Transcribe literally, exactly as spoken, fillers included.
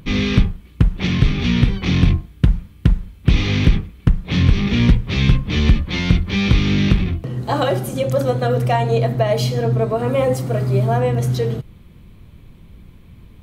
Ahoj, chci tě pozvat na utkání F B Šro pro Bohemians proti Hlavě ve středu.